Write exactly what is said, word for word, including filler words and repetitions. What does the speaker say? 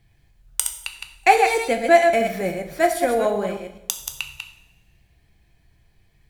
Enye teƒe eve fesrewɔwɔe.